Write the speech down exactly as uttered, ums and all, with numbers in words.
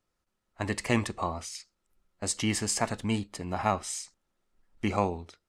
And it came to pass, as Jesus sat at meat in the house, behold,